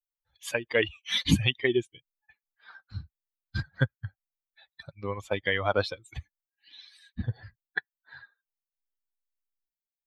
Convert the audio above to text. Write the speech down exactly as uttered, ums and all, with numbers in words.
再会、再会ですね。感動の再会を果たしたんですね。